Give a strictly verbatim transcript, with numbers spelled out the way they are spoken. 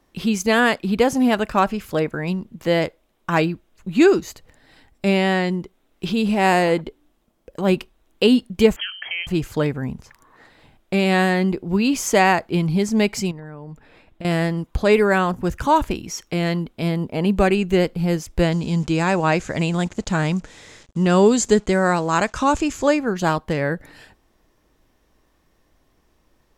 he's not, he doesn't have the coffee flavoring that I used. And he had like eight different coffee flavorings. And we sat in his mixing room and played around with coffees. And, and anybody that has been in D I Y for any length of time knows that there are a lot of coffee flavors out there